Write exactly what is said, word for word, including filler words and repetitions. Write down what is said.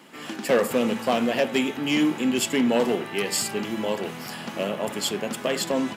Terra Firma claim they have the new industry model. Yes, the new model. Uh, obviously, that's based on